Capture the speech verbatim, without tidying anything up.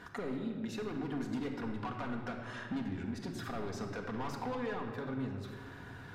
И беседовать будем с директором департамента недвижимости цифровой СНТ Подмосковья Федором Мезенцевым.